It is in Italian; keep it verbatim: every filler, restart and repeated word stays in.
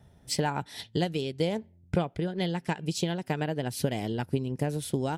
se la, la vede proprio nella ca- vicino alla camera della sorella, quindi in casa sua